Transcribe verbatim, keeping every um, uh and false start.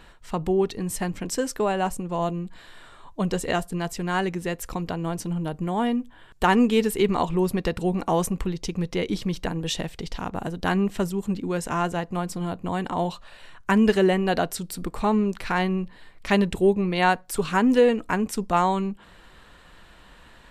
Verbot in San Francisco erlassen worden. Und das erste nationale Gesetz kommt dann neunzehnhundertneun. Dann geht es eben auch los mit der Drogenaußenpolitik, mit der ich mich dann beschäftigt habe. Also dann versuchen die U S A seit neunzehnhundertneun auch andere Länder dazu zu bekommen, kein, keine Drogen mehr zu handeln, anzubauen.